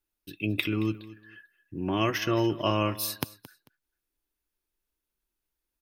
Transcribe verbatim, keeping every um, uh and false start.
include martial arts,